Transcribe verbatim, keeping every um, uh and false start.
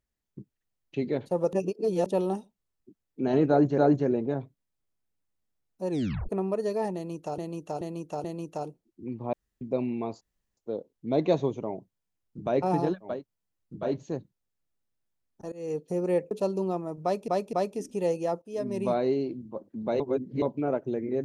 ठीक है। सर बता देंगे यहाँ चलना है। नैनीताल चल चलें क्या? अरे एक नंबर जगह है नैनीताल, नैनीताल, नैनीताल, नैनीताल। भाई एकदम मस्त। मैं क्या सोच रहा हूँ, बाइक हाँ से चले, हाँ। बाइक बाइक से। अरे फेवरेट तो चल दूंगा मैं। बाइक बाइक बाइक किसकी रहेगी, आपकी या मेरी? बाइक बाइक अपना रख लेंगे।